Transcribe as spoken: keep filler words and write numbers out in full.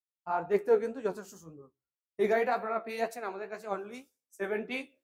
আর দেখতেও কিন্তু যথেষ্ট সুন্দর। এই গাড়িটা আপনারা পেয়ে যাচ্ছেন আমাদের কাছে অনলি সেভেন্টি